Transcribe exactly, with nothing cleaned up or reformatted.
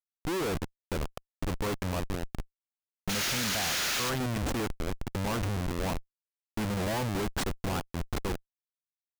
Good, said the broken mother. And they came back, hurrying and fearful, to the margin of the water, leaving long wisps of light and silver.